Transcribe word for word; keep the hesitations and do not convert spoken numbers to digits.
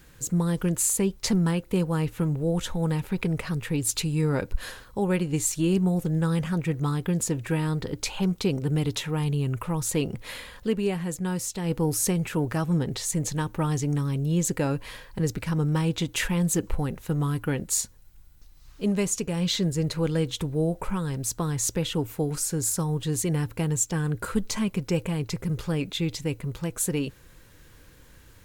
As migrants seek to make their way from war-torn African countries to Europe. Already this year, more than nine hundred migrants have drowned attempting the Mediterranean crossing. Libya has no stable central government since an uprising nine years ago and has become a major transit point for migrants. Investigations into alleged war crimes by Special Forces soldiers in Afghanistan could take a decade to complete due to their complexity.